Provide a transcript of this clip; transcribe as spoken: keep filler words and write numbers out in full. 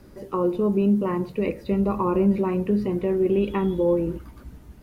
There has also been plans to extend the Orange Line to Centreville and Bowie.